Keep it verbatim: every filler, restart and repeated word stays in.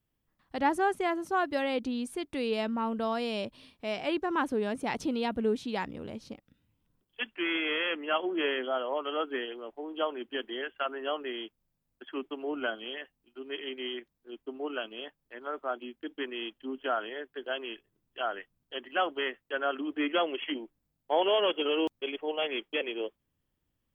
ဒါဆိုဆရာဆော့ပြောတဲ့ဒီစစ်တွေရဲ့မောင်တော်ရဲ့အဲအဲ့ဒီဘက်မှာဆိုရောဆရာအခြေအနေကဘယ်လိုရှိတာမျိုးလဲရှင်စစ်တွေရဲ့မြောက်ဦးရဲ့ကတော့လောလောဆယ်ဘုံကျောင်းတွေပြတ်တယ်စာသင်ကျောင်းတွေတချို့သမိုးလန်တယ်လူနေအိမ်တွေသမိုးလန်တယ်အဲနောက်ကဒီတစ်ပင်တွေကျိုးကြတယ်တစ်ကိုင်းတွေကြတယ်အဲဒီလောက်ပဲကျန်တာလူသေးကြောက်မရှိဘူးမောင်တော်တော့ကျွန်တော်တို့တယ်လီဖုန်းလိုင်းတွေပြတ်နေတော့